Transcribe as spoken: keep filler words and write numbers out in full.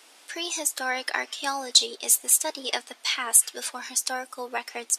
Prehistoric archaeology is the study of the past before historical records